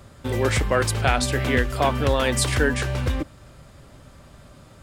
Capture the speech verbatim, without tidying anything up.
The worship arts pastor here at Cochrane Alliance Church.